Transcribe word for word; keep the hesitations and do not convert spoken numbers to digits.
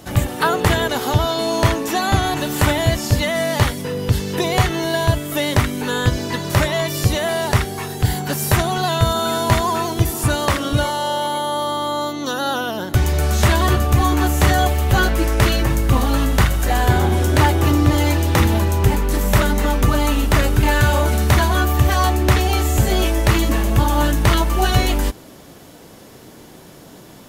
I'm gonna hold on to pressure. Been loving under pressure for so long, so long. uh. Try to pull myself up, you keep pulling me down. Like an anchor, had to find my way back out. Love had me sinking on my way.